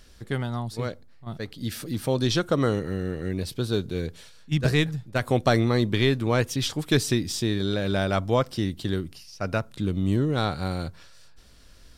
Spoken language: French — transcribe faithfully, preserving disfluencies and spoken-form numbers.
Que maintenant aussi. Ouais. Ouais. Fait qu'ils f- ils font déjà comme un, un, une espèce de, de hybride d'a- d'accompagnement hybride. Ouais, tu sais, je trouve que c'est, c'est la, la, la boîte qui, qui, le, qui s'adapte le mieux à, à